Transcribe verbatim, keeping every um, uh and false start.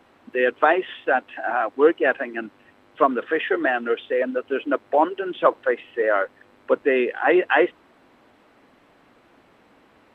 the advice that uh, we're getting and from the fishermen are saying that there's an abundance of fish there, but they, I, I